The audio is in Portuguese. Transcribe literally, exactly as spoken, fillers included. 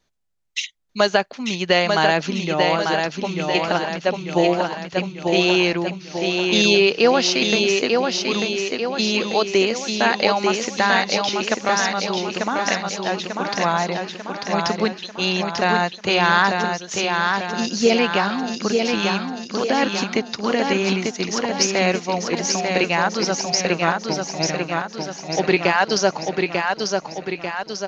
Mas a comida é Mas maravilhosa, a comida é maravilhosa, aquela comida boa, comida tempero. E eu achei bem seguro. Eu achei bem seguro. E Odessa é uma cidade que fica próxima do mar, é uma cidade portuária, muito bonita, teatro, teatro. E é legal, porque toda a arquitetura deles, eles conservam, eles são obrigados a conservar, obrigados a conservar, obrigados a, obrigados a, obrigados a